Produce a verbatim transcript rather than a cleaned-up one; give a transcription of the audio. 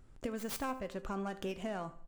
There was a stoppage upon Ludgate Hill.